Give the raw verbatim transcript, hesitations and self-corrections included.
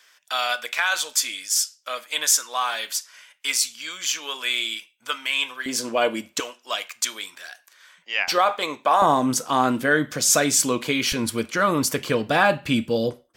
uh, the casualties of innocent lives is usually the main reason why we don't like doing that. Yeah. Dropping bombs on very precise locations with drones to kill bad people